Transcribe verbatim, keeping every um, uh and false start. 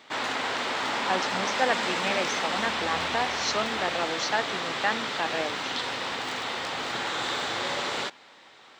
Els murs de la primera i segona planta són d'arrebossat imitant carreus.